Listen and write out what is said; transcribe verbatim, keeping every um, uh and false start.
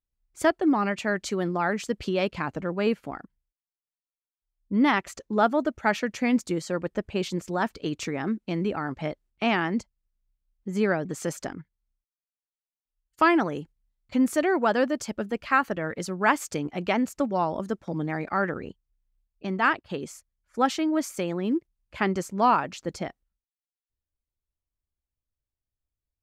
Set the monitor to enlarge the P A catheter waveform. Next, level the pressure transducer with the patient's left atrium in the armpit and zero the system. Finally, consider whether the tip of the catheter is resting against the wall of the pulmonary artery. In that case, flushing with saline can dislodge the tip.